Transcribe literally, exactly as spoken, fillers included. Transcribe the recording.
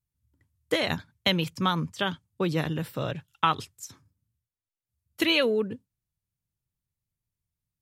Det är mitt mantra och gäller för allt. Tre ord